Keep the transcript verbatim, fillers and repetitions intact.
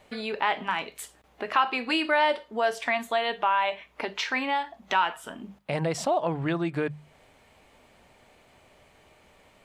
You at Night. The copy we read was translated by Katrina Dodson. And I saw a really good